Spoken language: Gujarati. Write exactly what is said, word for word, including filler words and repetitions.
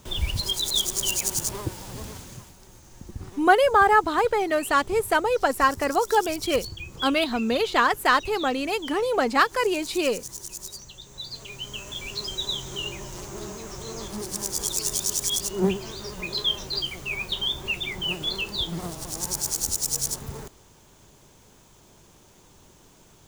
મને મારા ભાઈ બહેનો સાથે સમય પસાર કરવો ગમે છે. અમે હંમેશા સાથે મળીને ઘણી મજા કરીએ છીએ.